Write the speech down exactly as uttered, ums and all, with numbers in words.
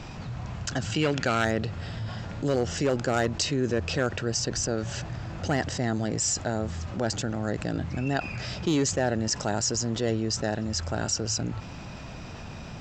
a field guide, little field guide to the characteristics of plant families of Western Oregon. And that he used that in his classes, and Jay used that in his classes. And